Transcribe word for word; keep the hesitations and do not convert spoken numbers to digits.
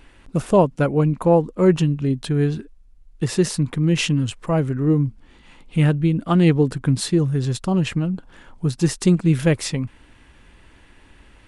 The thought that when called urgently to his assistant commissioner's private room, he had been unable to conceal his astonishment was distinctly vexing.